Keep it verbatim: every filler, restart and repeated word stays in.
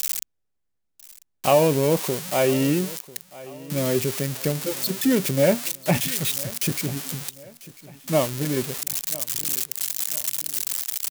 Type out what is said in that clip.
Ah, ô louco, aí. Não, aí já tem que ter um pouco de filtro, né? Não, beleza.